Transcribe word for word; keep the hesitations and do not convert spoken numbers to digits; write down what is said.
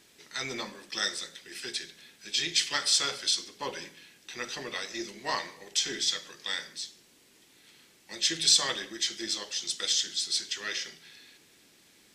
and the number of glands that can be fitted, as each flat surface of the body can accommodate either one or two separate glands. Once you've decided which of these options best suits the situation,